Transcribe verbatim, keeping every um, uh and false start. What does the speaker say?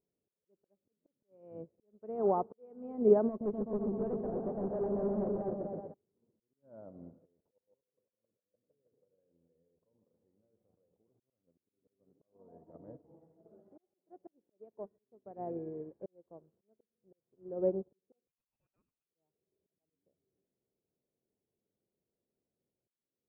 siempre o apremien, digamos, que esos conductores que representan la universidad. No se trata que sería costoso para el EDECOM, sino que lo beneficia.